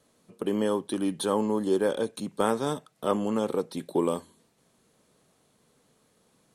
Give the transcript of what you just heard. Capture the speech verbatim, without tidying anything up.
El primer a utilitzar una ullera equipada amb una retícula.